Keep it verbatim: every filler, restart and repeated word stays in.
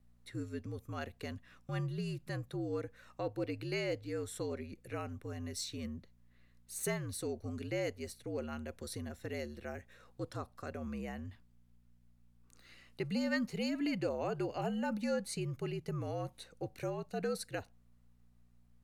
huvud mot marken och en liten tår av både glädje och sorg rann på hennes kind. Sen såg hon glädjestrålande på sina föräldrar och tackade dem igen. Det blev en trevlig dag då alla bjöds in på lite mat och pratade och skrattade.